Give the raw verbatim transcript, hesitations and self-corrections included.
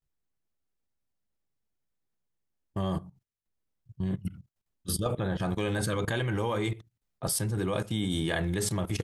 اه. مم. بالظبط، يعني عشان كل الناس انا بتكلم اللي هو ايه، اصل انت دلوقتي يعني لسه ما فيش